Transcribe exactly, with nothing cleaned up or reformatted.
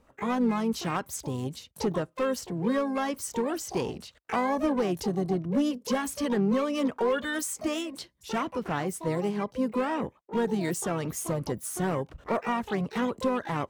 online shop stage to the first real-life store stage, all the way to the did we just hit a million orders stage? Shopify's there to help you grow. Whether you're selling scented soap or offering outdoor outlet